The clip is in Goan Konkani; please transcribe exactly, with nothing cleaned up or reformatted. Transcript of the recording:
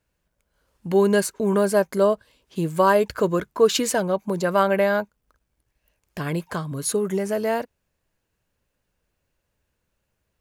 बोनस उणो जातलो ही वायट खबर कशी सांगप म्हज्या वांगड्यांक? तांणी कामच सोडलें जाल्यार?